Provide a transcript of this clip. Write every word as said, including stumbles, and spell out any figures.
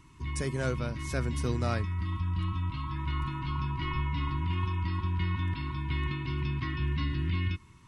taking over seven till nine.